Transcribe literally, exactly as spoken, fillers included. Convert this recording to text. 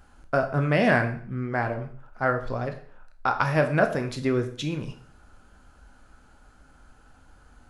A, a man, madam, I replied. I, I have nothing to do with genii.